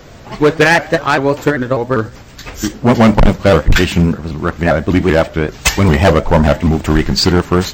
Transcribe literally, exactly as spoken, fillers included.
With that, I will turn it over. One, one point of clarification, I believe we have to, when we have a quorum, have to move to reconsider first.